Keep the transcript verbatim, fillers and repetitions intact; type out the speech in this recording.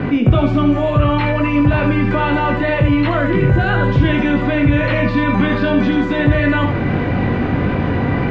Throw some water on him, let me find out that he work. Trigger finger itching, bitch, I'm juicing and I'm